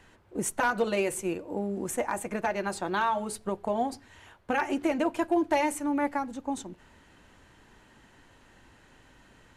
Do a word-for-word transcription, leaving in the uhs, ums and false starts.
o Estado, leia-se, a Secretaria Nacional, os PROCONs, para entender o que acontece no mercado de consumo.